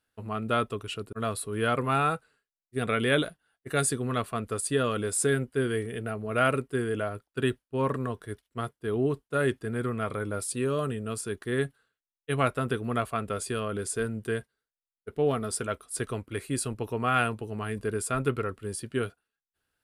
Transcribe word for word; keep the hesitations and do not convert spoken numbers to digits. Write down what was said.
los mandatos que yo tenía, su vida armada, y que en realidad es casi como una fantasía adolescente de enamorarte de la actriz porno que más te gusta y tener una relación y no sé qué. Es bastante como una fantasía adolescente. Después, bueno, se, la, se complejiza un poco más, es un poco más interesante, pero al principio